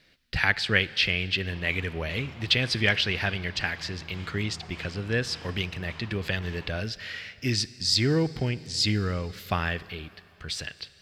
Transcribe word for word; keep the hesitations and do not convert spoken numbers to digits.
tax rate change in a negative way, the chance of you actually having your taxes increased because of this or being connected to a family that does is zero point zero five eight percent.